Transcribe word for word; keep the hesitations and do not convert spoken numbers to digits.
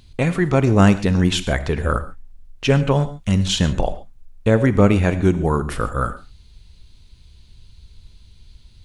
Everybody liked and respected her. Gentle and simple. Everybody had a good word for her.